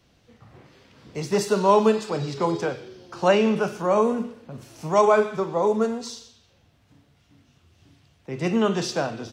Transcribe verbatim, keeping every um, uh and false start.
Is this the moment when he's going to claim the throne and throw out the Romans? They didn't understand, as